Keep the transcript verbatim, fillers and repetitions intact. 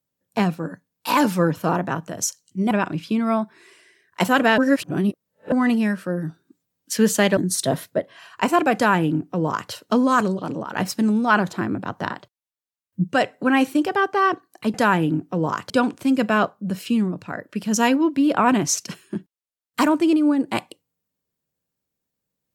ever, ever thought about this. Not about my funeral. I thought about warning here for suicidal and stuff, but I thought about dying a lot, a lot, a lot, a lot. I've spent a lot of time about that. But when I think about that, I'm dying a lot. Don't think about the funeral part because I will be honest. I don't think anyone, I,